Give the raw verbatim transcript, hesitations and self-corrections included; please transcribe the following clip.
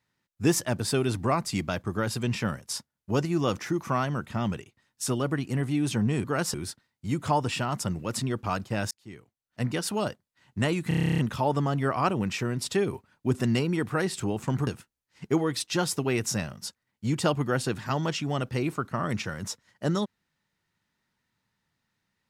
This episode is brought to you by Progressive Insurance. Whether you love true crime or comedy, celebrity interviews or news, Progressive, you call the shots on what's in your podcast queue. And guess what? Now you can call them on your auto insurance too with the Name Your Price tool from Progressive. It works just the way it sounds. You tell Progressive how much you want to pay for car insurance, and they'll...